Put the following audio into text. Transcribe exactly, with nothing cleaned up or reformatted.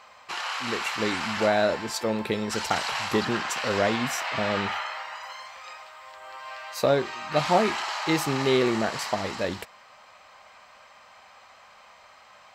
literally where the Storm King's attack didn't erase. Um, so the height is nearly max height. They